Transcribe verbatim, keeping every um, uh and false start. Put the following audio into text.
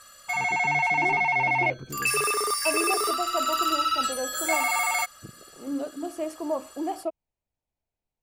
A mí las sopas tampoco me gustan, pero es como, no, no sé, es como una sopa